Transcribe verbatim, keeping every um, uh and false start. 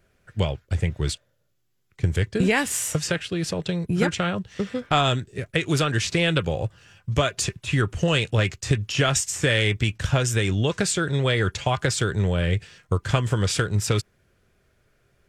well, I think was convicted yes. of sexually assaulting yep. her child. Mm-hmm. Um, it, it was understandable. But to, to your point, like to just say because they look a certain way or talk a certain way or come from a certain social